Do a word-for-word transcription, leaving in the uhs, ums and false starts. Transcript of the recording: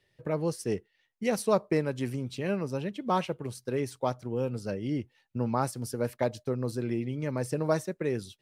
para você. E a sua pena de vinte anos, a gente baixa para uns três, quatro anos aí, no máximo você vai ficar de tornozeleirinha, mas você não vai ser preso.